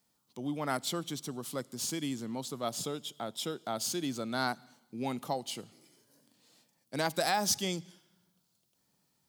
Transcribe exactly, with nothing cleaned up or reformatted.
But we want our churches to reflect the cities, and most of our church, our church, our cities are not one culture. And after asking